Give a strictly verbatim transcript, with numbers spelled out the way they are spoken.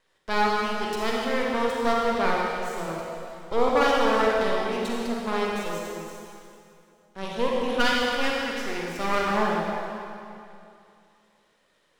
found me the tender and most lovely garment, said, O my Lord and regent of my existence. I hid behind the camphor tree and saw it all.